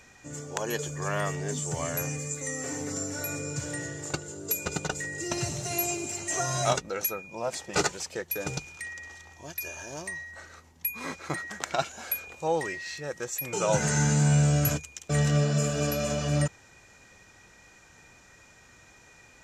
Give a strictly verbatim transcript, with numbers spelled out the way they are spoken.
Why do you have to ground this wire? Oh, there's the left speaker just kicked in. What the hell? Holy shit, this thing's all...